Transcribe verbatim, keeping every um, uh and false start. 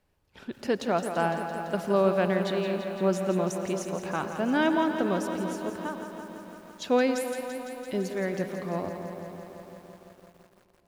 To trust that the flow of energy was the most peaceful path, and I want the most peaceful path. Choice is very difficult.